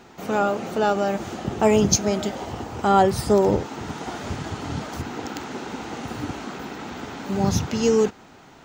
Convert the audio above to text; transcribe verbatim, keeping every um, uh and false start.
flower arrangement also most beautiful.